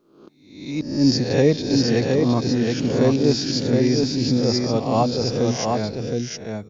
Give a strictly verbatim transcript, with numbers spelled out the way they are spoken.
Intensität des Elektromagnetischen Feldes ist im Wesentlichen das Quadrat der Feldstärke.